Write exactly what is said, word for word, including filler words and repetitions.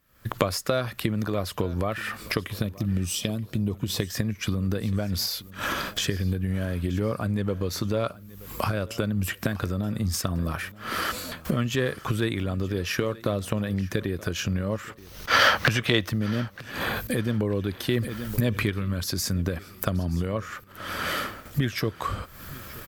İlk basta Kevin Glasgow var. Çok yetenekli bir müzisyen. bin dokuz yüz seksen üç yılında Inverness şehrinde dünyaya geliyor. Anne babası da hayatlarını müzikten kazanan insanlar. Önce Kuzey İrlanda'da yaşıyor, daha sonra İngiltere'ye taşınıyor. Müzik eğitimini Edinburgh'daki Napier Üniversitesi'nde tamamlıyor. Birçok